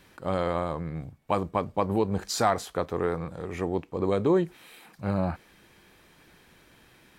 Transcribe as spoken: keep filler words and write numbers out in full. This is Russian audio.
э, под, под, подводных царств, которые живут под водой.